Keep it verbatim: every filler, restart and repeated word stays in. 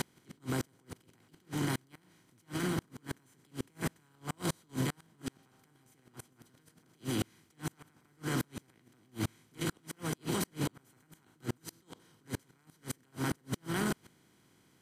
membaca kulit kita. Itu gunanya jangan mempergunakan skincare kalau sudah mendapatkan hasil yang maksimal. Contoh seperti ini, jangan salah kaprah dulu dalam pembicaraan tentang ini. Jadi kalau misalnya wajah ibu sering merasakan sangat bagus tuh, udah cerah, sudah segala macam, jangan